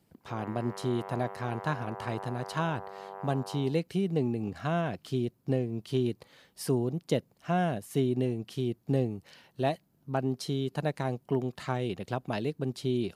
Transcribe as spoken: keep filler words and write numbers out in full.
ผ่านบัญชีธนาคารทหารไทยธนชาติบัญชีเลขที่ หนึ่ง หนึ่ง ห้า หนึ่ง ศูนย์ เจ็ด ห้า สี่ หนึ่ง หนึ่ง และบัญชีธนาคารกรุงไทยนะครับหมายเลขบัญชี